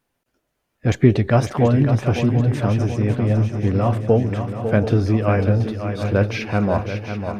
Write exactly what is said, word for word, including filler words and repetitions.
Er spielte Gastrollen in verschiedenen Fernsehserien wie Love Boat, Fantasy Island, Sledge Hammer.